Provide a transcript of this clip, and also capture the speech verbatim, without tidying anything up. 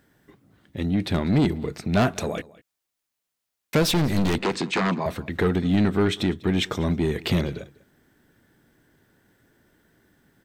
And you tell me what's not to like. A professor in India gets a job offer to go to the University of British Columbia, Canada.